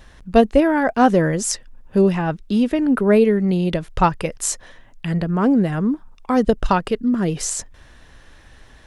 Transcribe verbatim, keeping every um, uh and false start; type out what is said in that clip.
But there are others who have even greater need of pockets, and among them are the pocket mice.